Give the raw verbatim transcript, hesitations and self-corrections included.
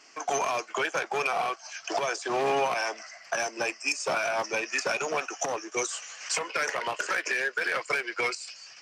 go out, because if I go now out to go and say, oh, I am I am like this, I am like this, I don't want to call, because sometimes I'm afraid, eh, very afraid, because